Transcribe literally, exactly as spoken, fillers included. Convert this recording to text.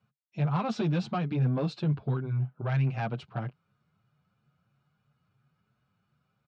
And honestly, this might be the most important writing habits practice.